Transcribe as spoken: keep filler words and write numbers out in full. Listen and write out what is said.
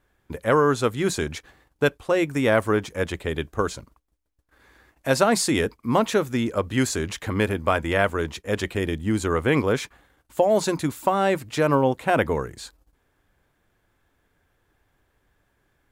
and errors of usage that plague the average educated person. As I see it, much of the abusage committed by the average educated user of English falls into five general categories.